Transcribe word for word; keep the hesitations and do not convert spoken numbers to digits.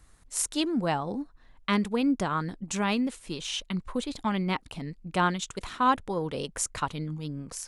Skim well, and when done, drain the fish and put it on a napkin garnished with hard-boiled eggs cut in rings.